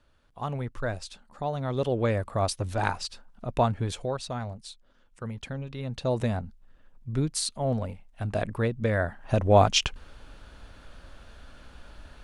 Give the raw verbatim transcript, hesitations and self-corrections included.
On we pressed, crawling our little way across the vast, upon whose hoar silence, from eternity until then, Boots only and that great bear had watched.